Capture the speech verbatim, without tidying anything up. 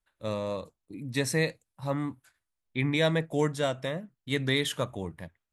अ, जैसे हम इंडिया में कोर्ट जाते हैं, ये देश का कोर्ट है।